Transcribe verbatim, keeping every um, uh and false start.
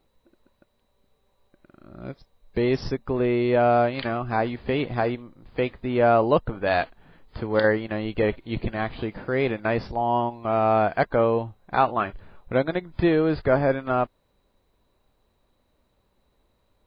Uh, that's basically, uh, you know, how you fake how you fake the uh, look of that, to where you know you get you can actually create a nice long uh, echo outline. What I'm going to do is go ahead and uh,